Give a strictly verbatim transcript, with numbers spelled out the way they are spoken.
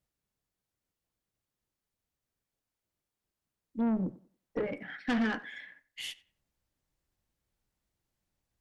嗯，对，哈哈，是，